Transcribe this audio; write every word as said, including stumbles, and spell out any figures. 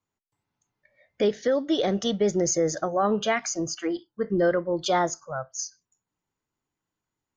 They filled the empty businesses along Jackson Street with notable jazz clubs.